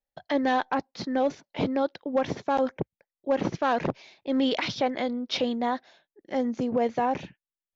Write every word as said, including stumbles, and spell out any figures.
Yna adnodd hynod werthfawr i mi allan yn Tsieina yn ddiweddar.